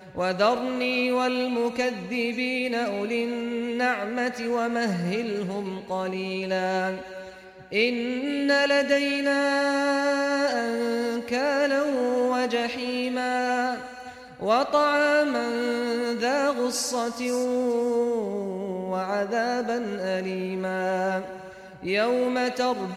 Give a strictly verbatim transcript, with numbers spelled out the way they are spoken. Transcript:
وذرني والمكذبين أولي النعمة ومهلهم قليلا إن لدينا أنكالا وجحيما وطعاما ذا غصة وعذابا أليما يوم ترجع